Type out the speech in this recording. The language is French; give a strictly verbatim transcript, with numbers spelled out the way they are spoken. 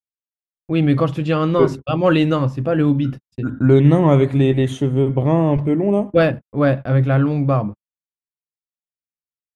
Oui, mais quand je te dis un nain, c'est Le, vraiment les nains, c'est pas le hobbit. C'est- le nain avec les, les cheveux bruns un peu longs là? Ouais, ouais, avec la longue barbe.